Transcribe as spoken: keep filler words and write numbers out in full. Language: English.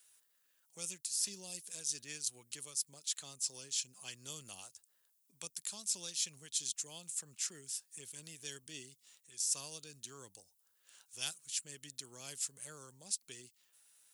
Whether to see life as it is will give us much consolation, I know not, but the consolation which is drawn from truth, if any there be, is solid and durable. That which may be derived from error must be,